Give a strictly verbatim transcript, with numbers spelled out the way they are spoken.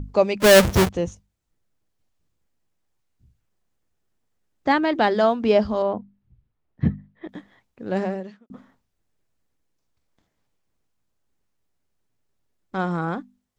Cómicos chistes. Dame el balón, viejo. Claro. Ajá.